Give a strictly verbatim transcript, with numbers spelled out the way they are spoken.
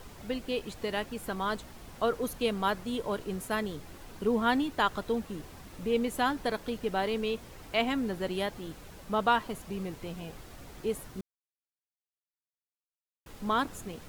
बल्कि इश्तराकी समाज और उसके मादी और इंसानी रूहानी ताकतों की बेमिसाल तरक्की के बारे में अहम नज़रियाती मबाहिस भी मिलते हैं। इस मार्क्स ने